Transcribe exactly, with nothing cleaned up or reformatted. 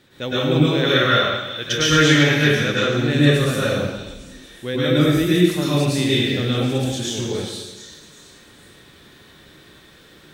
that will not wear out, a treasuring in heaven that will never fail, where no thief comes near and no moth destroys.